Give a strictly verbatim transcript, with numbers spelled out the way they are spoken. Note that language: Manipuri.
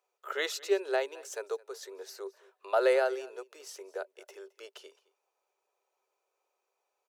ꯈ꯭ꯔꯤꯁꯇꯤꯌꯟ ꯂꯥꯏꯅꯤꯡ ꯁꯟꯗꯣꯛꯄꯁꯤꯡꯅꯁꯨ ꯃꯂꯌꯥꯂꯤ ꯅꯨꯄꯤꯁꯤꯡꯗ ꯏꯊꯤꯜ ꯄꯤꯈꯤ꯫